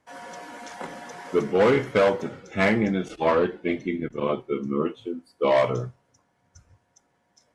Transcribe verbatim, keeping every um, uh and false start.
The boy felt a pang in his heart thinking about the merchant's daughter.